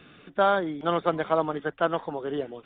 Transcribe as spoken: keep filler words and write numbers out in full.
y no nos han dejado manifestarnos como queríamos.